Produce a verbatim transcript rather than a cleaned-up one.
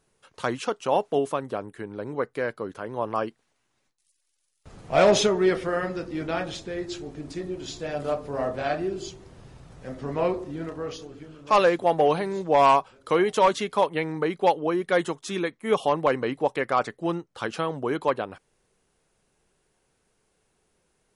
提出咗部分人權領域嘅具體案例。I also reaffirm that the United States will continue to stand up for our values and promote the universal human rights. 哈里國務卿話，佢再次確認美國會繼續致力於捍衛美國嘅價值觀，提倡每一個人